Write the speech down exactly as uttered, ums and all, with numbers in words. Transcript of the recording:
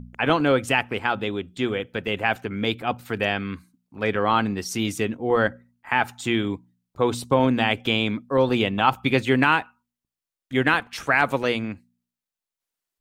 I don't know exactly how they would do it, but they'd have to make up for them later on in the season or have to postpone that game early enough because you're not you're not traveling